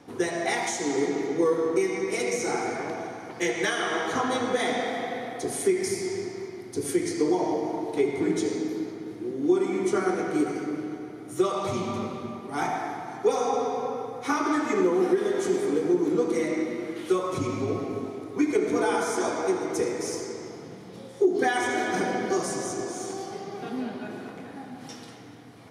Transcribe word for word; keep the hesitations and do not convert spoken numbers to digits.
that actually were in exile and now coming back to fix, to fix the wall. Okay, preacher, what are you trying to get at? The people, right? Well, how many of you know, really truthfully, when we look at the people, we can put ourselves in the text. Who, Pastor? Us.